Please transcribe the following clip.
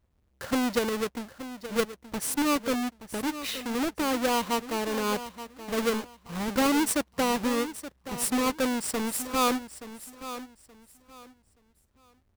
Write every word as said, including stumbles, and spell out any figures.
खं जनयति यत् अस्माकं परिक्षीणतायाः कारणात् वयम् आगामिसप्ताहे अस्माकं संस्थां